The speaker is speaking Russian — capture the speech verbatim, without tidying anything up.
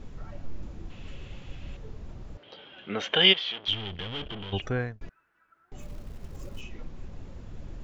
Настоящий Джо, давай поболтаем.